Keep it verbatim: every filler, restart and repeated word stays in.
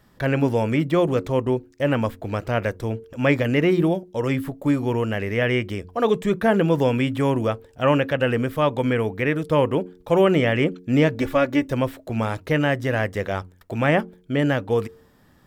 kana muthomi njorua tondu ena mabuku matandatu maiganirirwo oro ibuku iguru na riria ringi. Ona gutuika ni muthomi njorua aroneka ndari mibango mirongeriru tondu korwo ni ari ni angibangite mabuku make na njira njega kumaya mena ngothi